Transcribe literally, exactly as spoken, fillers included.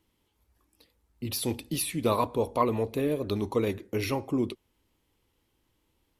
Ils sont issus d'un rapport parlementaire de nos collègues Jean-Claude